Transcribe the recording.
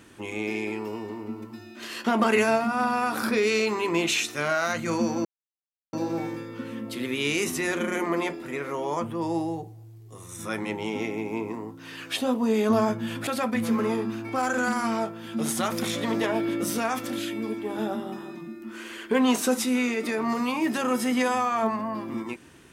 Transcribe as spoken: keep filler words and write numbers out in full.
О морях и не мечтаю. Телевизор мне природу заменил. Что было, что забыть мне пора. Завтрашнего дня, завтрашнего дня. Ни соседям, ни друзьям, ни